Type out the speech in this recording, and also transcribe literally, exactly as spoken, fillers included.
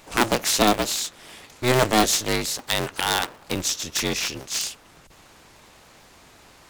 public service, universities and art institutions.